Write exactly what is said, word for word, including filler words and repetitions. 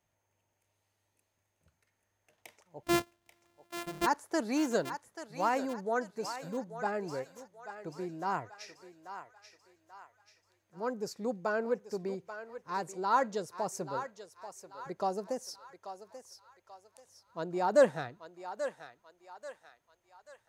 Okay. That's the reason why you want this loop bandwidth to be large. You want this loop bandwidth to be as large as possible because of this. On the other hand,